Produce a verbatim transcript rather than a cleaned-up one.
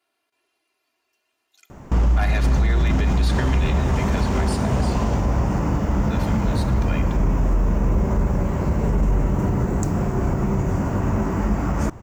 I have clearly been discriminated because of my sex. The feminist complained.